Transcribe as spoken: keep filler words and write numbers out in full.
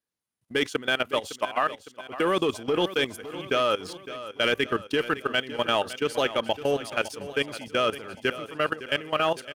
makes him an N F L star. But there are those little things that he does that I think are different from anyone else. Just like a Mahomes has some things he does that are different from every, anyone else.